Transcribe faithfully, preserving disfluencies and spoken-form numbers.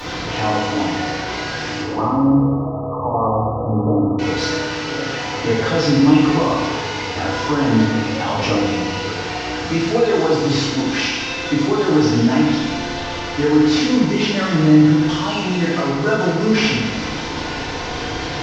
California. Ryan, Carl, and Lewis. Their cousin Mike Love, and a friend, Al Junkie. Before there was the swoosh, before there was Nike, there were two visionary men who pioneered a revolution